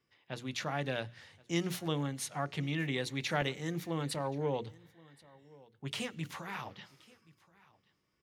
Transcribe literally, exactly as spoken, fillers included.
as we try to influence our community, as we try to influence our world, we can't be proud.